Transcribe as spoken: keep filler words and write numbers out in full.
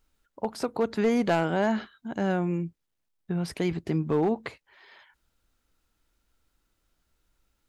också gått vidare. Um, du har skrivit en bok.